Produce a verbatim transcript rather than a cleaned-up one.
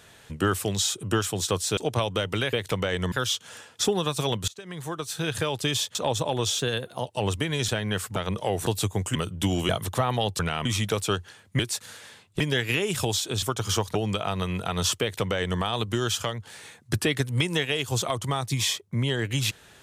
Een beursfonds, beursfonds dat ophaalt bij beleggers dan bij normers, zonder dat er al een bestemming voor dat geld is. Als alles, uh, alles binnen is, zijn er maar een over tot de conclusie. Doel. Ja, we kwamen al ter naam. U ziet dat er met minder regels wordt er gezocht aan een, aan een spec dan bij een normale beursgang. Betekent minder regels automatisch meer risico?